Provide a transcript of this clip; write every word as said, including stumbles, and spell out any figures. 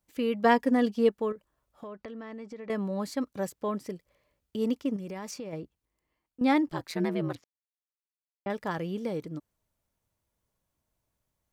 Feedback നൽകിയപ്പോൾ hotel മാനേജരുടെ മോശം റെസ്പോൺസിൽ എനിക്ക് നിരാശയായി. ഞാൻ ഭക്ഷണ വിമർശകനാണെന്ന് അയാൾക്ക് അറിയില്ലായിരുന്നു.